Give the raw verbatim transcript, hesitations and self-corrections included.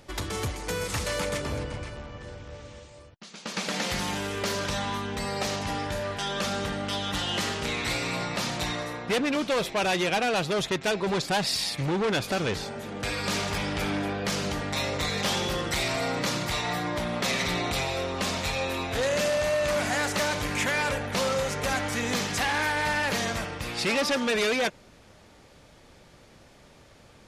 Diez minutos para llegar a las dos. ¿Qué tal? ¿Cómo estás? Muy buenas tardes. Sigues en Mediodía